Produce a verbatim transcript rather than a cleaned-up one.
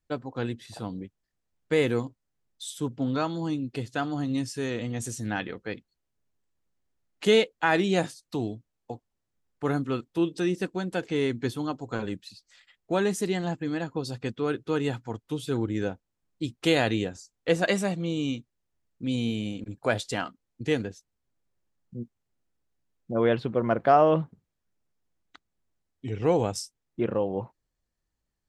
el apocalipsis zombie. Pero supongamos en que estamos en ese, en ese escenario, ¿ok? ¿Qué harías tú? O, por ejemplo, tú te diste cuenta que empezó un apocalipsis. ¿Cuáles serían las primeras cosas que tú, tú harías por tu seguridad? ¿Y qué harías? Esa, esa es mi, mi, mi question, ¿entiendes? Me voy al supermercado Y robas. y robo.